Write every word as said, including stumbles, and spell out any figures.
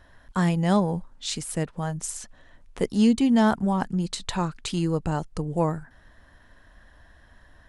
"I know," she said once, "that you do not want me to talk to you about the war."